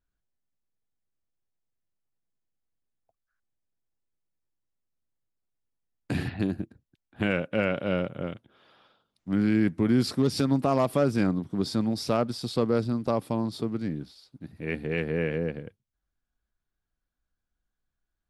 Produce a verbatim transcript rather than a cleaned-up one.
É, é, é, é. E por isso que você não tá lá fazendo, porque você não sabe, se soubesse, você não tava falando sobre isso.